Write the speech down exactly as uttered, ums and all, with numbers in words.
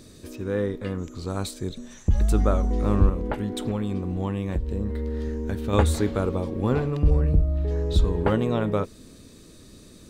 Today I am exhausted. It's about, I don't know, three twenty in the morning, I think. I fell asleep at about one in the morning. So running on about